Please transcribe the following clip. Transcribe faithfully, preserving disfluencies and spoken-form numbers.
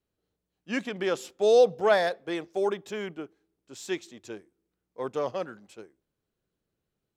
You can be a spoiled brat being forty-two to, to sixty-two or to one hundred two.